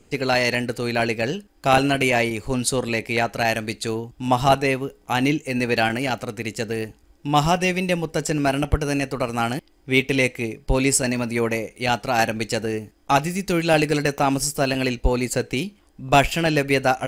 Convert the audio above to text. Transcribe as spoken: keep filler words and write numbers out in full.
ായ രണ്ട് തൊഴിലാളികൾ കാൽനടയായി ഹുൻസൂറിലേക്ക് യാത്ര ആരംഭിച്ചു. മഹാദേവ്, അനിൽ എന്നിവരാണ് യാത്ര തിരിച്ചത്. മഹാദേവിന്റെ മുത്തച്ഛൻ മരണപ്പെട്ടതിനെ തുടർന്നാണ് വീട്ടിലേക്ക് പോലീസ് അനുമതിയോടെ യാത്ര ആരംഭിച്ചത്. അതിഥി തൊഴിലാളികളുടെ താമസ സ്ഥലങ്ങളിൽ പോലീസ് എത്തി ഭക്ഷണ ലഭ്യത